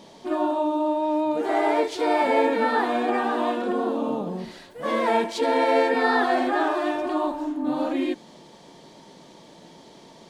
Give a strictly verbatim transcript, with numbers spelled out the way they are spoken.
Večeraj radno, večeraj radno, mori.